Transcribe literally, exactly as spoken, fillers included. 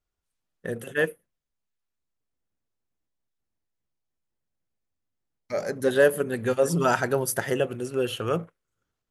انت شايف انت شايف ان الجواز بقى حاجة مستحيلة بالنسبة للشباب؟